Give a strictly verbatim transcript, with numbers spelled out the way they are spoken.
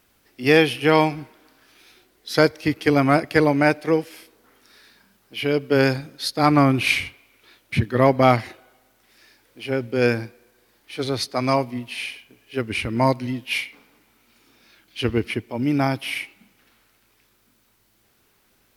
jeżdżą setki kilometrów, żeby stanąć przy grobach, żeby się zastanowić, żeby się modlić, żeby przypominać.